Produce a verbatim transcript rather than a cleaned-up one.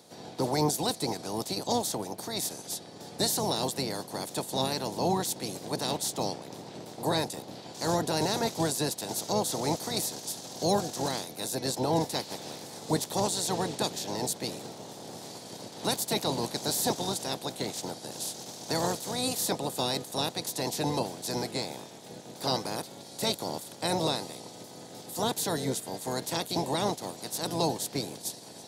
The wing's lifting ability also increases. This allows the aircraft to fly at a lower speed without stalling. Granted, aerodynamic resistance also increases, or drag as it is known technically, which causes a reduction in speed. Let's take a look at the simplest application of this. There are three simplified flap extension modes in the game: combat, takeoff, and landing. Flaps are useful for attacking ground targets at low speeds.